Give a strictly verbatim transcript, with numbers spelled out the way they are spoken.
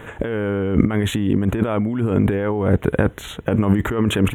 Øh, man kan sige, men det der er muligheden, det er jo, at, at, at når vi kører med Champions